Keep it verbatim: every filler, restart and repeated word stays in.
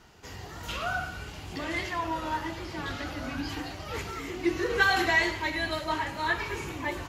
معلش هو ما حدش عندك البيبي. جبت لنا جايز حاجه والله حاجه